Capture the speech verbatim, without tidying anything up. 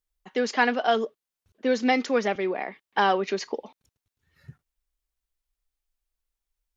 there was kind of a there was mentors everywhere, uh, which was cool.